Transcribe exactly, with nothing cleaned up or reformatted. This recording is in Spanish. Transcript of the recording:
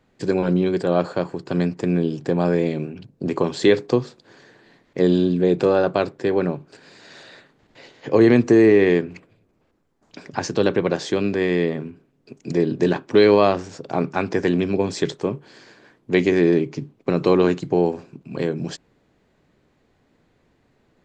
Yo tengo un amigo que trabaja justamente en el tema de, de conciertos. Él ve toda la parte, bueno, obviamente hace toda la preparación de, de- de las pruebas an- antes del mismo concierto. Ve que, que, bueno, todos los equipos eh,